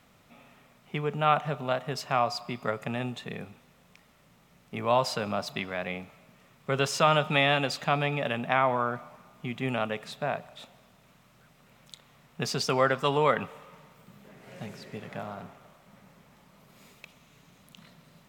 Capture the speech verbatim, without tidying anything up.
He would not have let his house be broken into. You also must be ready, for the Son of Man is coming at an hour you do not expect." This is the word of the Lord. Thanks be to God.